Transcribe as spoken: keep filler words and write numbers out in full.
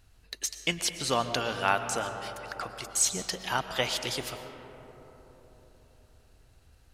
und ist insbesondere ratsam, wenn komplizierte erbrechtliche Ver